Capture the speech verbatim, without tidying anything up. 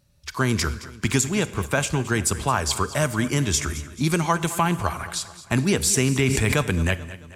Grainger, because we have professional grade supplies for every industry, even hard to find products, and we have same day pickup and next